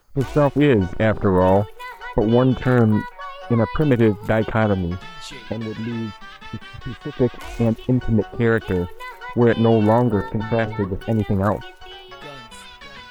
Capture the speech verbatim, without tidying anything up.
itself is, after all, but one term in a primitive dichotomy, and would lose its specific and intimate character were it no longer contrasted with anything else.